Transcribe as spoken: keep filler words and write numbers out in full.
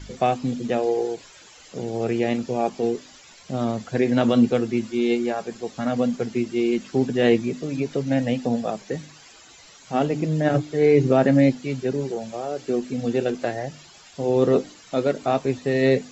के पास मत जाओ, और या इनको आप अ, खरीदना बंद कर दीजिए, या आप इनको खाना बंद कर दीजिए, ये छूट जाएगी, तो ये तो मैं नहीं कहूँगा आपसे। हाँ, लेकिन मैं आपसे इस बारे में एक चीज़ ज़रूर कहूँगा जो कि मुझे लगता है, और अगर आप इसे